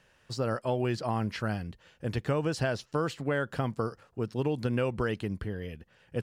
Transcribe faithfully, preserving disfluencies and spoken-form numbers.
that are always on trend. And Tecovas has first wear comfort with little to no break-in period. It's